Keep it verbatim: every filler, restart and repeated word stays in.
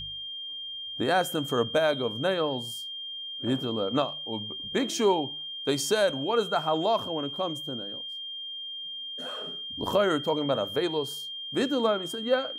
They asked him for a bag of nails. No, Bikshu, they said, what is the halacha when it comes to nails? L'chayr, talking about Avelos. He said, yeah,